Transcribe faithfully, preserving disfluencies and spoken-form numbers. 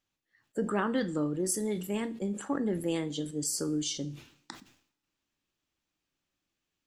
The grounded load is an advan- important advantage of this solution.